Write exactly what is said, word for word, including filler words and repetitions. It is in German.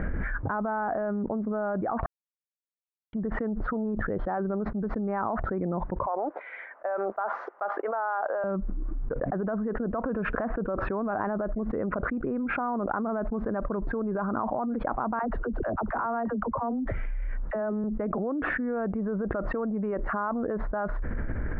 Aber ähm, unsere die Aufträge sind ein bisschen zu niedrig. Ja? Also wir müssen ein bisschen mehr Aufträge noch bekommen. Ähm, was, was immer, äh, also das ist jetzt eine doppelte Stresssituation, weil einerseits musst du im Vertrieb eben schauen und andererseits musst du in der Produktion die Sachen auch ordentlich abarbeitet, äh, abgearbeitet bekommen. Ähm, der Grund für diese Situation, die wir jetzt haben, ist, dass